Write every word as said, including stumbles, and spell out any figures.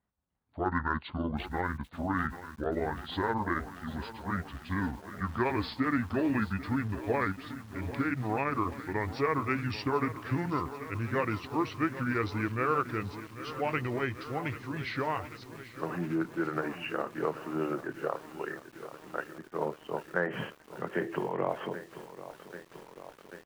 Friday night score was nine to three, while on Saturday it was three to two. You've got a steady goalie between the pipes in Caden Ryder, but on Saturday you started Cooner, and he got his first victory as the Americans, swatting away twenty-three shots. So he did, did a nice job. He also did a good job playing. Nice. So nice. I'll take the load off.